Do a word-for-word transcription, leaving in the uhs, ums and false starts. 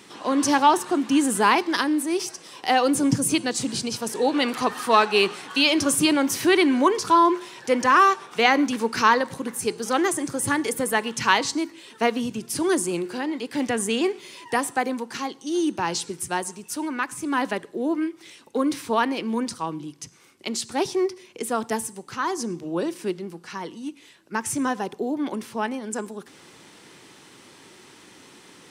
Und heraus kommt diese Seitenansicht. Äh, uns interessiert natürlich nicht, was oben im Kopf vorgeht. Wir interessieren uns für den Mundraum, denn da werden die Vokale produziert. Besonders interessant ist der Sagittalschnitt, weil wir hier die Zunge sehen können. Und ihr könnt da sehen, dass bei dem Vokal I beispielsweise die Zunge maximal weit oben und vorne im Mundraum liegt. Entsprechend ist auch das Vokalsymbol für den Vokal I maximal weit oben und vorne in unserem Vokal.